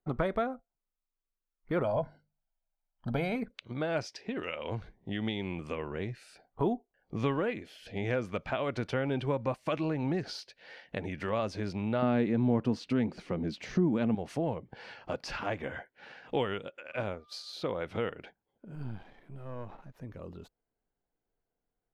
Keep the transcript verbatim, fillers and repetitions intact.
The paper? You know. The bee? Masked hero? You mean the Wraith? Who? The Wraith. He has the power to turn into a befuddling mist, and he draws his nigh immortal strength from his true animal form, a tiger. Or, uh, so I've heard. Uh, you know, I think I'll just